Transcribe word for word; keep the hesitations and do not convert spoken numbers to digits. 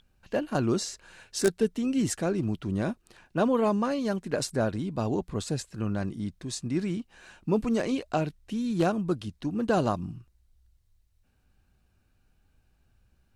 dan halus serta tinggi sekali mutunya, namun ramai yang tidak sedari bahawa proses tenunan itu sendiri mempunyai arti yang begitu mendalam.